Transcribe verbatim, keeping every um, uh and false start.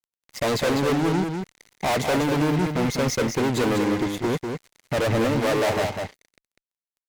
Science वाली value, arts वाली value home science absolute general लिखिए रहने वाला है।